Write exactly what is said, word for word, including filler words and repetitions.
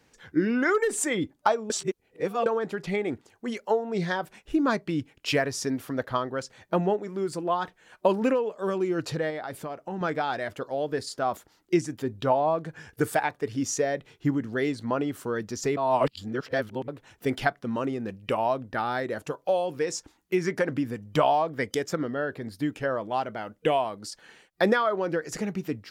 Lunacy! I listen. If so entertaining, we only have, he might be jettisoned from the Congress, and won't we lose a lot? A little earlier today, I thought, oh my God, after all this stuff, is it the dog? The fact that he said he would raise money for a disabled dog, then kept the money and the dog died. After all this, is it going to be the dog that gets him? Americans do care a lot about dogs. And now I wonder, is it going to be the